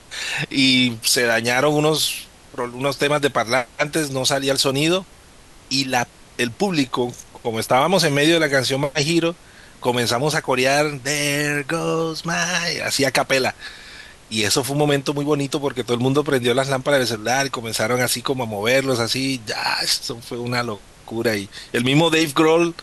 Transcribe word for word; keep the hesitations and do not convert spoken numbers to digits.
y se dañaron unos, pro- unos temas de parlantes, no salía el sonido y la, el público, como estábamos en medio de la canción My Hero, comenzamos a corear There goes my, así a capela. Y eso fue un momento muy bonito porque todo el mundo prendió las lámparas del celular y comenzaron así como a moverlos, así, ya, eso fue una locura. Y el mismo Dave Grohl